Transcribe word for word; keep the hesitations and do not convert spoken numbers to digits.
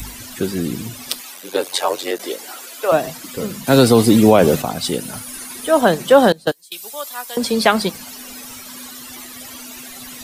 就是一个桥接点啊。对对、嗯，那个时候是意外的发现啊，就很就很神奇。不过它跟清香型